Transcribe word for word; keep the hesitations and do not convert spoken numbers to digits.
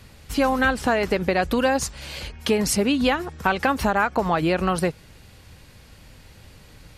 Hacia un alza de temperaturas que en Sevilla alcanzará, como ayer nos decía,